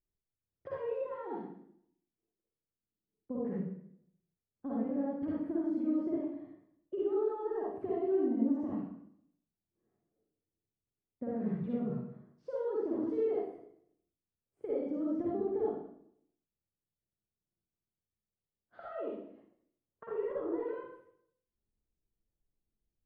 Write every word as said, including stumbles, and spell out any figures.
僕、あれからたくさん修行していろんな技が使えるようになりました。だから今日は勝負してほしいんです。成長した僕と。はい、ありがとうございます。